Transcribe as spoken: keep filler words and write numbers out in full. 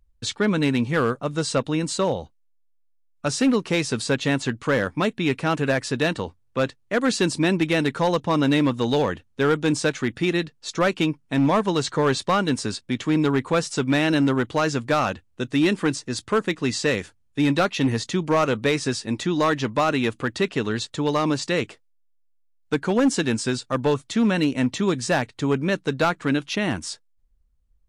discriminating hearer of the suppliant soul. A single case of such answered prayer might be accounted accidental, but, ever since men began to call upon the name of the Lord, there have been such repeated, striking, and marvelous correspondences between the requests of man and the replies of God, that the inference is perfectly safe. The induction has too broad a basis and too large a body of particulars to allow mistake. The coincidences are both too many and too exact to admit the doctrine of chance.